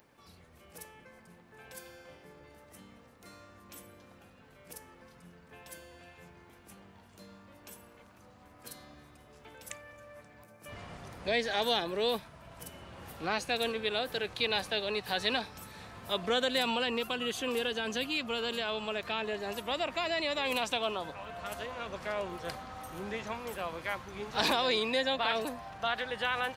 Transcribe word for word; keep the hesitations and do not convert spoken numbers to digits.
Guys अब हाम्रो नास्ता गर्ने बेला हो, तर के नास्ता गर्ने थाहा छैन। अब ब्रदरले अब मलाई नेपाली रेस्टुरेन्ट लिएर जान्छ कि ब्रदरले अब मलाई कहाँ लिएर जान्छ। ब्रदर कहाँ जाने हो त हामी नास्ता गर्न? अब थाहा छैन अब कहाँ हुन्छ, हिँड्दैछौँ नि त अब कहाँ पुगिन्छ। अब हिँड्दैछौँ, बाटोले जहाँ लान्छ